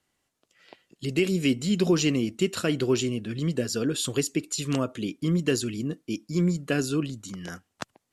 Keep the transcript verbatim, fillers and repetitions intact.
Les dérivés dihydrogénés et tétrahydrogénés de l'imidazole sont respectivement appelés imidazoline et imidazolidine.